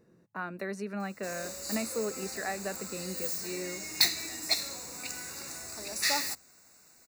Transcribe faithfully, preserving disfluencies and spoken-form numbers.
Um, there's even like a, a nice little Easter egg that the game gives you.